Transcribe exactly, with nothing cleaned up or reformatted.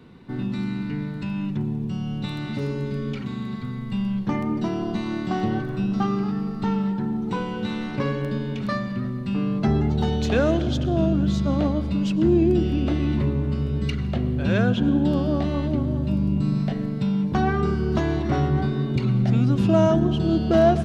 Tell the story soft and sweet as you walk through the flowers with barefoot